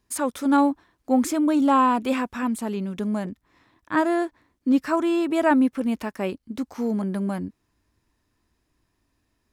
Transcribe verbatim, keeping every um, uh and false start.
सावथुनाव गंसे मैला देहा फाहामसालि नुदोंमोन आरो निखावरि बेरामिफोरनि थाखाय दुखु मोनदोंमोन।